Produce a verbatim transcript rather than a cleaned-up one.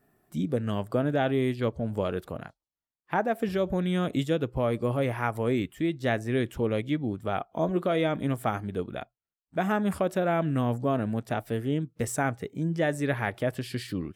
دی به ناوگان دریایی ژاپن وارد کنند. هدف ژاپنی‌ها ایجاد پایگاه‌های هوایی توی جزیره تولاگی بود و آمریکایی‌ها هم اینو فهمیده بودن. به همین خاطر هم ناوگان متفقین به سمت این جزیره حرکتش رو شروع